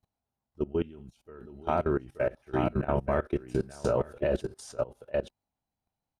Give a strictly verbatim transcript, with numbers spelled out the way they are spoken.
The Williamsburg Pottery Factory now markets itself as itself as